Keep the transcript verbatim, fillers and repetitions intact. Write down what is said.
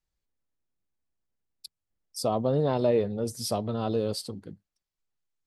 صعبانين عليا الناس دي، صعبانين عليا يا اسطى بجد.